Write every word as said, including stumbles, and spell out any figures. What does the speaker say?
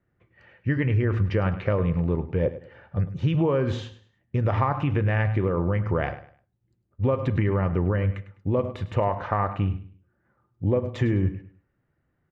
You're going to hear from John Kelly in a little bit. Um, he was, in the hockey vernacular, a rink rat. Loved to be around the rink, loved to talk hockey, loved to